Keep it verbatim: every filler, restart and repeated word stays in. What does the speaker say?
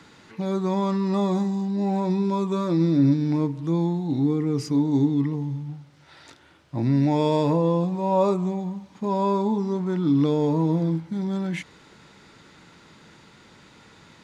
أشهد أن محمدا عبده ورسوله أما بعد فأعوذ بالله من الشيطان